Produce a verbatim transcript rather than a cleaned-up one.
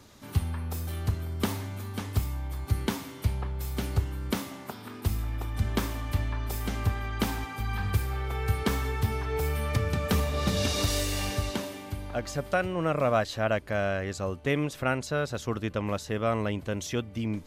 Acceptant una rebaixa ara que és el temps, França s'ha sortit amb la seva en la intenció